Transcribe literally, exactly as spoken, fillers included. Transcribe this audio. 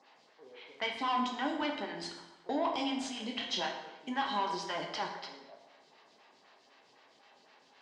They found no weapons or A N C literature in the houses they attacked.